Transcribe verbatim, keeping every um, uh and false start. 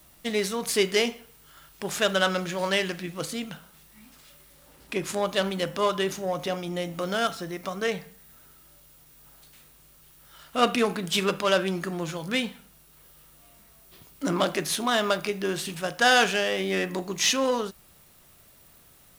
Et les autres s'aidaient pour faire de la même journée le plus possible. Quelquefois on ne terminait pas, des fois on terminait de bonne heure, ça dépendait. Ah, puis on ne cultivait pas la vigne comme aujourd'hui. Il manquait de soins, il manquait de sulfatage, il y avait beaucoup de choses.